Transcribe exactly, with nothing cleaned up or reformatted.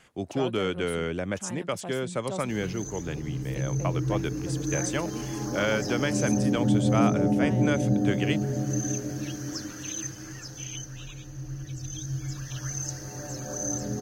au cours de, de la matinée parce que ça va s'ennuager au cours de la nuit, mais on ne parle pas de précipitation. Euh, demain, samedi, donc, ce sera vingt-neuf degrés.